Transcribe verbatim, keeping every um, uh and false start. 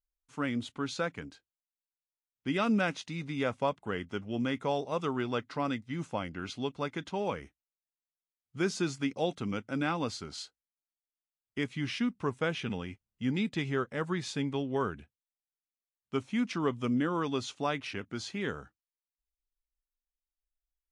frames per second. The unmatched E V F upgrade that will make all other electronic viewfinders look like a toy. This is the ultimate analysis. If you shoot professionally, you need to hear every single word. The future of the mirrorless flagship is here.